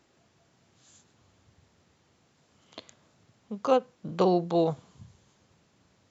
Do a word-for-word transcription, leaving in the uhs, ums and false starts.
к дубу